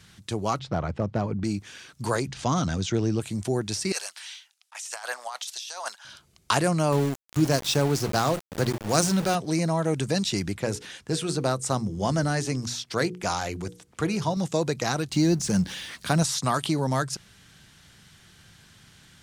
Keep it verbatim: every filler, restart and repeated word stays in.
to watch that. I thought that would be great fun. I was really looking forward to see it. And I sat and watched the show, and I don't know who that show was about, but it wasn't about Leonardo da Vinci, because this was about some womanizing straight guy with pretty homophobic attitudes and kind of snarky remarks.